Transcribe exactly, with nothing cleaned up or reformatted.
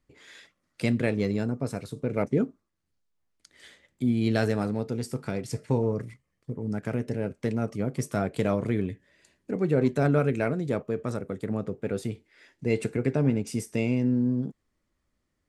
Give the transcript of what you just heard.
que en realidad iban a pasar súper rápido y las demás motos les tocaba irse por, por una carretera alternativa que estaba, que era horrible. Pero pues ya ahorita lo arreglaron y ya puede pasar cualquier moto, pero sí. De hecho, creo que también existen